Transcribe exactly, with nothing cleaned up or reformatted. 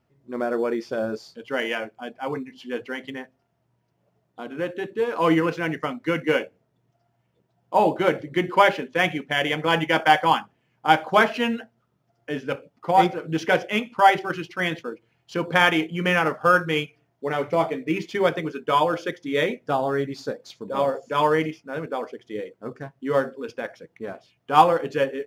no matter what he says. That's right. Yeah, I, I wouldn't suggest drinking it. Uh, da, da, da, da. Oh, you're listening on your phone. Good, good. Oh, good. Good question. Thank you, Patty. I'm glad you got back on. Uh, question is the cost of, discuss ink price versus transfers. So, Patty, you may not have heard me when I was talking. These two, I think, was a dollar sixty-eight. Dollar eighty-six for both. Dollar, dollar eighty. No, it was dollar sixty-eight. Okay. You are dyslexic. Yes. Dollar. It's a